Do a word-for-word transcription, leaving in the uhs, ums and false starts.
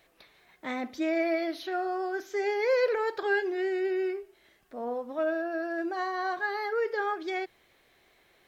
Un pied chaussé, l'autre nu, pauvre marin ou d'envier.